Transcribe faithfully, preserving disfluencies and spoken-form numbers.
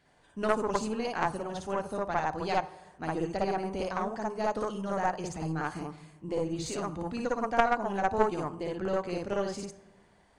No fue posible hacer un esfuerzo para apoyar mayoritariamente a un candidato y no dar esta imagen de división. Pumpido contaba con el apoyo del bloque progresista